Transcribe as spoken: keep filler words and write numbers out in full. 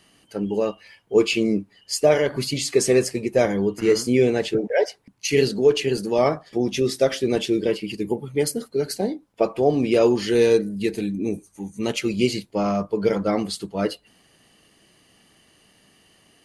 Там была очень старая акустическая советская гитара. Вот я с нее начал играть. Через год, через два получилось так, что я начал играть в каких-то группах местных в Казахстане. Потом я уже где-то ну, начал ездить по, по городам, выступать.